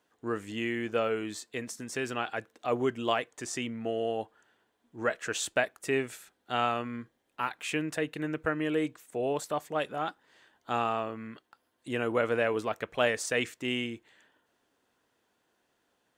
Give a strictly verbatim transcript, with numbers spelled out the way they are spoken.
review those instances, and I I, I would like to see more retrospective um, action taken in the Premier League for stuff like that. Um, you know, whether there was like a player safety